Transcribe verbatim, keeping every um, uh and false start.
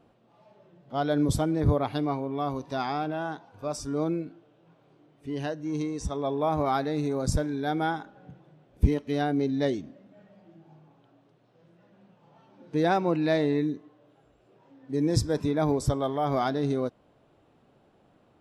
قال المصنف رحمه الله تعالى: فصل في هديه صلى الله عليه وسلم في قيام الليل. قيام الليل بالنسبة له صلى الله عليه وسلم